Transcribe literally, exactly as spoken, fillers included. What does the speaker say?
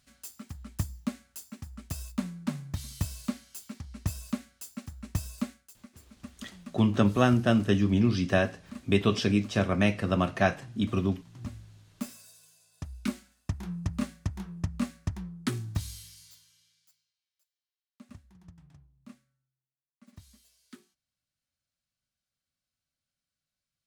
Contemplant tanta lluminositat, ve tot seguit xerrameca de mercat i producte.